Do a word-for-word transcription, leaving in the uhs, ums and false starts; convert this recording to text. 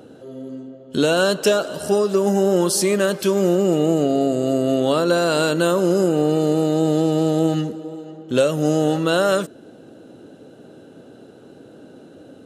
لا تأخذه سنة ولا نوم له ما